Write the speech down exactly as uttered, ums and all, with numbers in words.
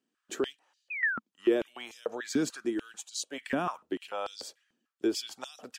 Yet we have resisted the urge to speak out because this is not the